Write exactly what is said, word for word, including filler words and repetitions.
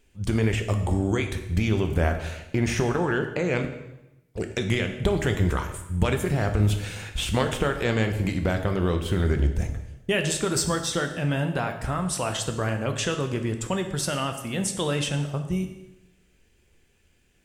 diminish a great deal of that in short order. And again, don't drink and drive. But if it happens, Smart Start M N can get you back on the road sooner than you'd think. Yeah, just go to smartstartmn.com slash The Brian Oak Show. They'll give you twenty percent off the installation of the